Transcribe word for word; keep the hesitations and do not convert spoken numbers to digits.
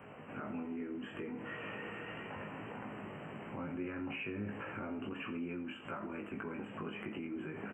and we used in like the M shape, and literally used that way to go in. Suppose you could use it.